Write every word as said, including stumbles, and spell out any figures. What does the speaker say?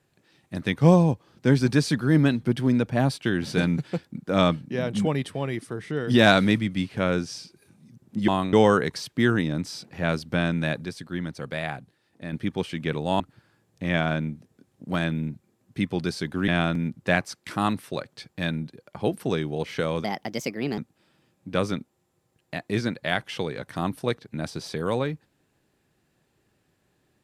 and think, oh, there's a disagreement between the pastors. And uh, yeah, in twenty twenty for sure. Yeah, maybe because your experience has been that disagreements are bad and people should get along. And when people disagree, and that's conflict, and hopefully we'll show that, that a disagreement doesn't isn't actually a conflict necessarily.